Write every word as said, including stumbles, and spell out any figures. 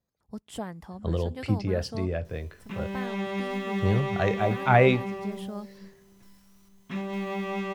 我转头 a 马 little 上就跟我妈说 P T S D, I think. 怎么 But 办？我们 you know, I, I, I